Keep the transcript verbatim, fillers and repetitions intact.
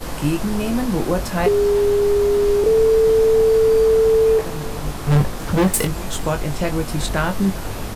Gegennehmen, beurteilen. Sport Integrity starten.